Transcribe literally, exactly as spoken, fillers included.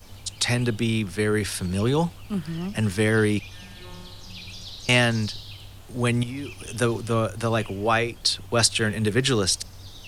tend to be very familial mm-hmm. and very, and when you, the, the, the like white Western individualist